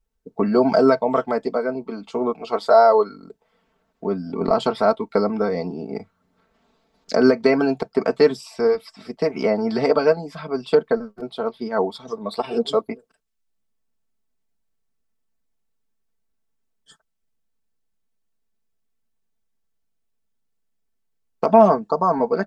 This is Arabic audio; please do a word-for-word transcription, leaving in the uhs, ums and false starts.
وكلهم قال لك عمرك ما هتبقى غني بالشغل اتناشر ساعة وال وال والعشر ساعات والكلام ده يعني. قال لك دايما انت بتبقى ترس في في تر يعني اللي هيبقى غني صاحب الشركة اللي انت شغال فيها وصاحب المصلحة اللي انت شغال فيها. طبعا طبعا، ما بقولك